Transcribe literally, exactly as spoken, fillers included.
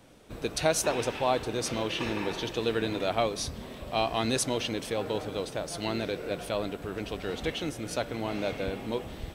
The test that was applied to this motion and was just delivered into the House, uh, on this motion it failed both of those tests. One that it that fell into provincial jurisdictions, and the second one that the mo